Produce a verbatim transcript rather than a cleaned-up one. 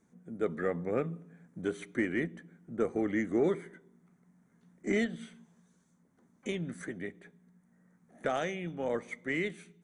the Brahman, the Spirit, the Holy Ghost, is infinite. Time or space